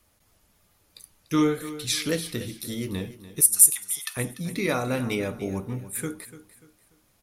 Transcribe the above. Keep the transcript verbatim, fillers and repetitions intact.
Durch die schlechte Hygiene ist das Gebiet ein idealer Nährboden für Krebse.